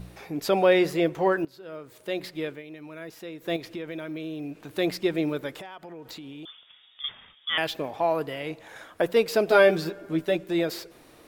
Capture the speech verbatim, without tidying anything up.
in some ways, the importance of Thanksgiving, and when I say Thanksgiving, I mean the Thanksgiving with a capital T, national holiday. I think sometimes we think this